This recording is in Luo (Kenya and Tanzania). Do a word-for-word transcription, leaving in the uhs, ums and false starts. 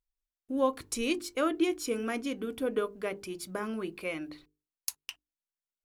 Wuok tich e odiechieng' ma ji duto dokga tich bang' wikend.